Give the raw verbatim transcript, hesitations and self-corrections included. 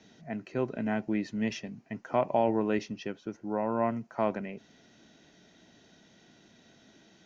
and killed Anagui's mission and cut all relationships with Rouran Khaganate.